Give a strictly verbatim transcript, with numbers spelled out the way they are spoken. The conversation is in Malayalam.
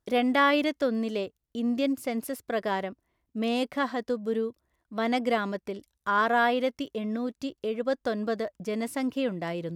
രണ്ടായിരത്തൊന്നിലെ ഇന്ത്യൻ സെൻസസ് പ്രകാരം മേഘഹതുബുരു വനഗ്രാമത്തിൽ ആറായിരത്തിഎണ്ണൂറ്റിഎഴുപത്തൊൻപത് ജനസംഖ്യയുണ്ടായിരുന്നു.